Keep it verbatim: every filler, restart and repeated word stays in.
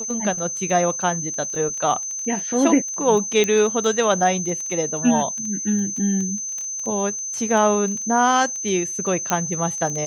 文化の違いを感じたというか、いや、そうですね、ショックを受けるほどではないんですけれども、うんうんうんうん、こう違うなーっていうすごい感じましたね。